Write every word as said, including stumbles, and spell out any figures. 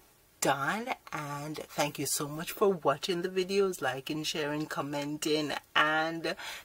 done. And thank you so much for watching the videos, liking, sharing, commenting, and